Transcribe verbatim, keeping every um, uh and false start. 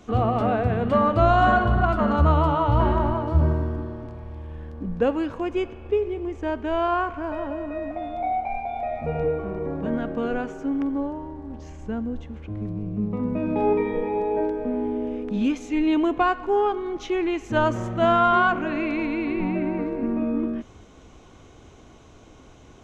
Да выходит, пили мы за даром, понапорасну ночь за ночушкой. Если мы покончили со старым,